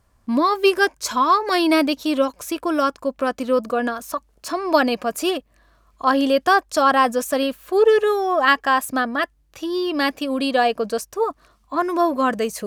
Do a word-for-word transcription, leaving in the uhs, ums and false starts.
म विगत छ महिनादेखि रक्सीको लतको प्रतिरोध गर्न सक्षम बनेपछि अहिले त चरा जसरी फुरुरु आकाशमा माथि माथि उडिरहेको जस्तो अनुभव गर्दैछु।